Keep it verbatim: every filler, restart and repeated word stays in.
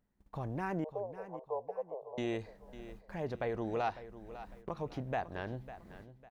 ก่อนหน้านี้ก่อนหน้านี้ก่อนหน้านี้ใครจะไปรู้ล่ะว่าเขาคิดแบบนั้น